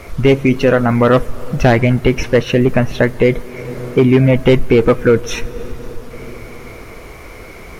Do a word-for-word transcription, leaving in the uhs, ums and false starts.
They feature a number of gigantic, specially constructed illuminated paper floats.